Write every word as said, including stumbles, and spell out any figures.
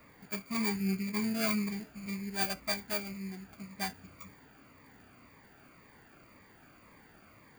Personas murieron de hambre debido a la falta de alimentos básicos.